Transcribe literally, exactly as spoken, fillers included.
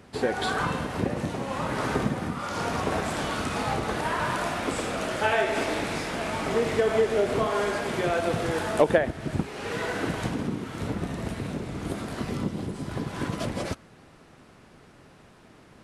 Six. Hey, I need to go get those fire rescue guys up here. Okay.